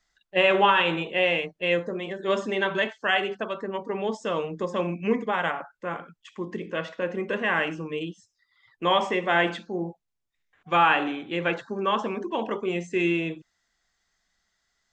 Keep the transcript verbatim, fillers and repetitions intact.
É, Wine, é, é, eu também, eu assinei na Black Friday que tava tendo uma promoção, então saiu muito barato, tá? Tipo, trinta acho que tá trinta reais o mês. Nossa, e vai, tipo, vale. E vai, tipo, nossa, é muito bom pra conhecer